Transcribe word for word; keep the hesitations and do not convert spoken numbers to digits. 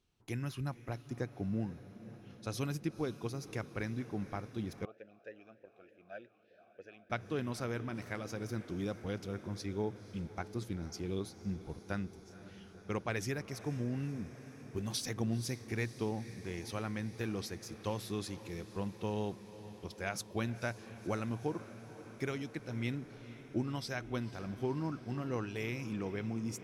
que no es una práctica común. O sea, son ese tipo de cosas que aprendo y comparto y espero también te ayuden, porque al final, pues el impacto de no saber manejar las áreas en tu vida puede traer consigo impactos financieros importantes. Pero pareciera que es como un, pues no sé, como un secreto de solamente los exitosos y que de pronto pues te das cuenta, o a lo mejor creo yo que también uno no se da cuenta, a lo mejor uno, uno lo lee y lo ve muy distinto.